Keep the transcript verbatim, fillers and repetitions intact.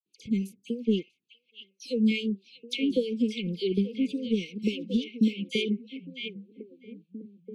Học tiếng Việt. Hôm nay, chúng tôi hân hạnh gửi đến quý khán giả bài viết mang tên